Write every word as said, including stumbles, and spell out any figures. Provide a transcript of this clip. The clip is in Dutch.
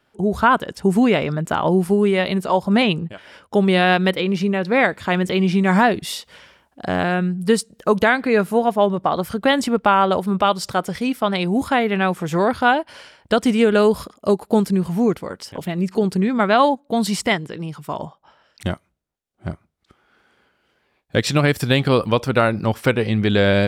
Hoe gaat het? Hoe voel jij je mentaal? Hoe voel je in het algemeen? Ja. Kom je met energie naar het werk? Ga je met energie naar huis? Um, dus ook daar kun je vooraf al een bepaalde frequentie bepalen of een bepaalde strategie van hey, hoe ga je er nou voor zorgen dat die dialoog ook continu gevoerd wordt? Ja. Of ja, niet continu, maar wel consistent in ieder geval. Ja, ja. Ik zit nog even te denken wat we daar nog verder in willen,